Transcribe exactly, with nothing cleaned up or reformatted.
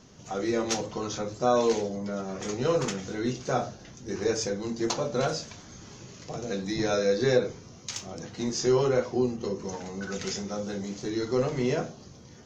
habíamos concertado una reunión, una entrevista desde hace algún tiempo atrás, para el día de ayer a las quince horas, junto con un representante del Ministerio de Economía,